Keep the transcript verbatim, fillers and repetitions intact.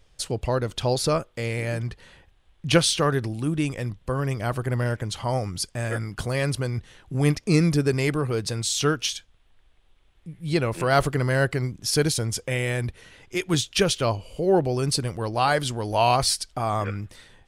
part of Tulsa, and just started looting and burning African Americans' homes, and sure. Klansmen went into the neighborhoods and searched, you know, for African American citizens, and it was just a horrible incident where lives were lost. Um,